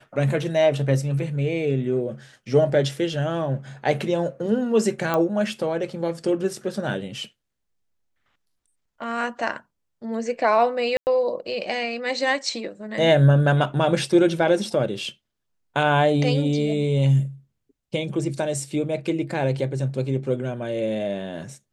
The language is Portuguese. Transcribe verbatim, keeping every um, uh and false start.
Branca de Neve, Chapeuzinho Vermelho, João Pé de Feijão. Aí criam um musical, uma história que envolve todos esses personagens. Ah, tá. Um musical meio é, imaginativo, né? É, uma, uma, uma mistura de várias histórias. Entendi. Aí, quem inclusive tá nesse filme é aquele cara que apresentou aquele programa, é